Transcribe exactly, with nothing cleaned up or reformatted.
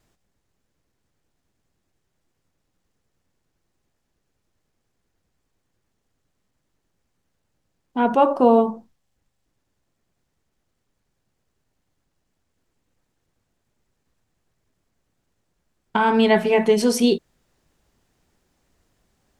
¿A poco? Ah, mira, fíjate, eso sí.